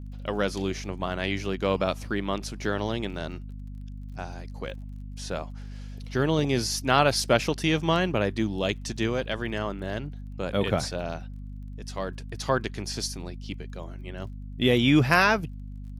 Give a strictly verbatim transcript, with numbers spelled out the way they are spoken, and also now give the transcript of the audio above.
a resolution of mine. I usually go about three months of journaling and then uh, I quit. So journaling is not a specialty of mine, but I do like to do it every now and then. But okay. it's uh, it's hard. It's hard to consistently keep it going. You know. Yeah, you have